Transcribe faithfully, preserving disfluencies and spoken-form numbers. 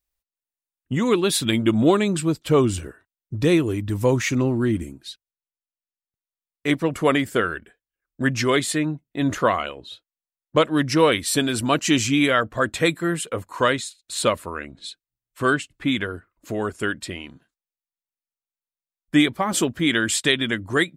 You are listening to Mornings with Tozer, daily devotional readings. April twenty-third, Rejoicing in Trials. But rejoice inasmuch as ye are partakers of Christ's sufferings. First Peter four thirteen. The Apostle Peter stated a great